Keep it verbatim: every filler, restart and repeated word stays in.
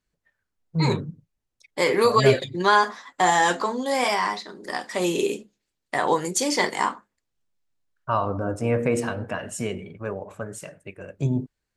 嗯，嗯，对，如好，果有那什么呃攻略呀、什么的，可以呃我们接着聊。好的，今天非常感谢你为我分享这个英